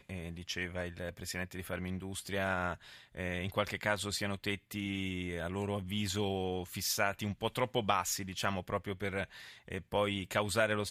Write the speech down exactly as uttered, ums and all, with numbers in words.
eh, diceva il presidente di Farmindustria, eh, in qualche caso siano tetti a loro avviso fissati un po' troppo bassi, diciamo, proprio per eh, poi causare lo